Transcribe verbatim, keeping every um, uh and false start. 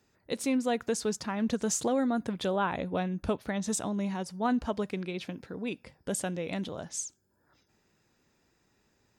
It seems like this was timed to the slower month of July, when Pope Francis only has one public engagement per week, the Sunday Angelus.